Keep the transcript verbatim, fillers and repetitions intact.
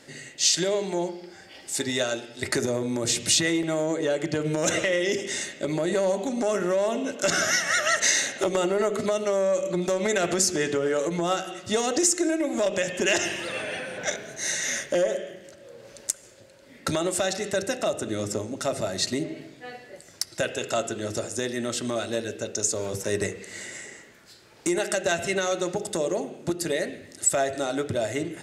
Shlomo frial likadom mos bsheno yagdemo hey moyo gumoron man nog man och de mina bussmed och jag ja det skulle nog vara bättre كمان فاشلي ترتقات اليوتو مقا فاشلي ترتقات اليوتو حزيلي نوش ما على ترتسو ثيدي إنا قداتينا عدو بقطورو بطرين فايتنا على إبراهيم